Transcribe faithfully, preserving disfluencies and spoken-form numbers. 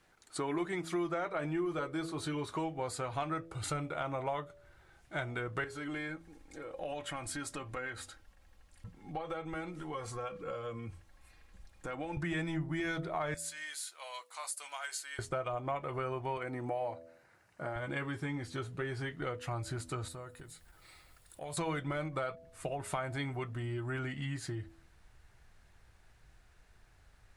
So looking through that, I knew that this oscilloscope was one hundred percent analog and uh, basically uh, all transistor based. What that meant was that um, there won't be any weird I Cs or custom I Cs that are not available anymore, and everything is just basic uh, transistor circuits. Also, it meant that fault finding would be really easy.